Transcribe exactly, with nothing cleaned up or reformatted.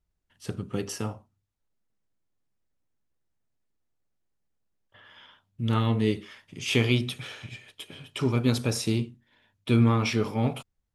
Ça peut pas être ça. Non, mais chérie, t- t- tout va bien se passer. Demain, je rentre.